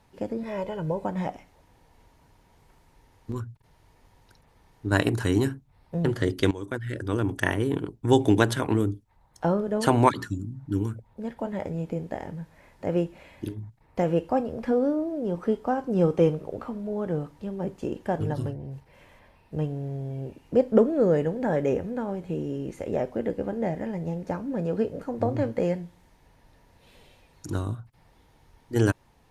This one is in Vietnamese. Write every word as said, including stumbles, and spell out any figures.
Cái thứ hai đó là mối quan hệ. Đúng rồi. Và em thấy nhá, Ừ. em thấy cái mối quan hệ nó là một cái vô cùng quan trọng luôn Ừ, đúng. trong mọi thứ. Đúng rồi. Nhất quan hệ nhì tiền tệ mà. Tại vì Đúng, tại vì có những thứ nhiều khi có nhiều tiền cũng không mua được, nhưng mà chỉ cần đúng là rồi. mình mình biết đúng người, đúng thời điểm thôi thì sẽ giải quyết được cái vấn đề rất là nhanh chóng, mà nhiều khi cũng không tốn Đúng rồi. thêm tiền. Đó, nên là